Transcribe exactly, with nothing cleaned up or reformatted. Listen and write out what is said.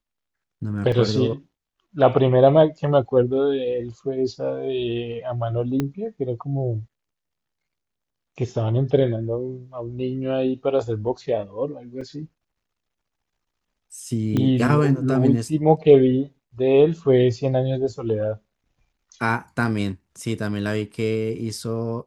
No me Pero acuerdo. sí, la primera ma- que me acuerdo de él fue esa de A Mano Limpia, que era como que estaban entrenando a un, a un niño ahí para ser boxeador o algo así. Sí, Y ah, lo, bueno, lo también es. último que vi de él fue Cien Años de Soledad. Ah, también, sí, también la vi que hizo.